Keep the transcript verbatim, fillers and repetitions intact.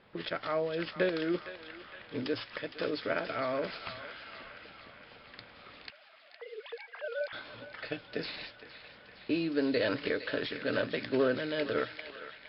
which I always do, and just cut those right off. Cut this even down here because you're going to be gluing another